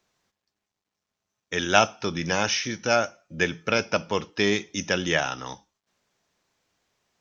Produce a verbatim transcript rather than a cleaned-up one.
È l'atto di nascita del prêt-à-porter italiano.